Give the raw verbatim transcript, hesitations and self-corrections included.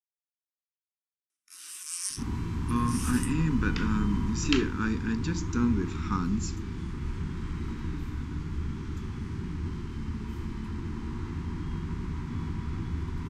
Uh, I am, but um, you see, I, I just done with Hans.